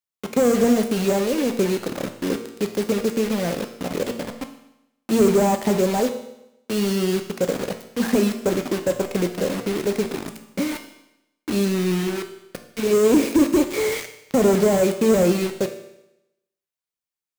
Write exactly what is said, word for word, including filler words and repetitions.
que ella me siguió a mí y seguí como, esto siempre sigue una mayor. Y ella cayó mal y se quedó ahí por mi culpa porque le pregunté lo que hice. Y, y pero ya ahí sí, ahí fue